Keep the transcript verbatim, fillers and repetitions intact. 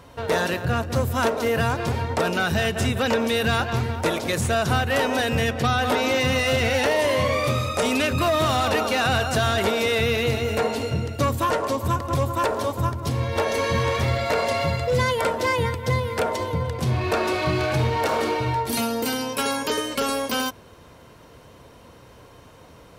प्यार का तोहफा तेरा बना है जीवन मेरा, दिल के सहारे मैंने पा लिए, जीने को और क्या चाहिए। तोहफा तोहफा तोहफा तोहफा लाया लाया